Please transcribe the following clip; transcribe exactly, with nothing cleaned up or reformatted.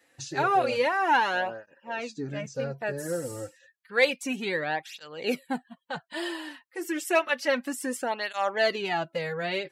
Oh, the, yeah. Uh, I, students I think out that's there, or... great to hear, actually, because there's so much emphasis on it already out there, right?